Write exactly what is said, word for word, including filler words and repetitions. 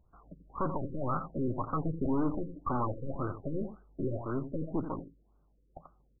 Fue portada en importantes periódicos como los Ojos de Juego y la revista People.